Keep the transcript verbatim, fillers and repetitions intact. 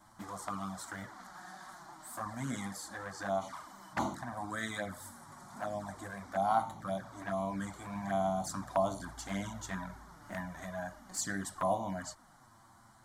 people something on the street. For me, it's, it was a kind of a way of not only giving back, but, you know, making uh, some positive change in, in, in a serious problem.